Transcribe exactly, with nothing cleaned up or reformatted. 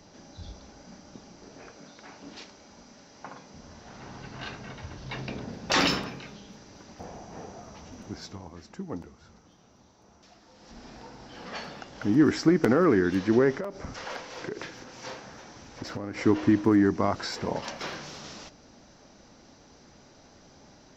This stall has two windows. You were sleeping earlier. Did you wake up? Good. Just want to show people your box stall.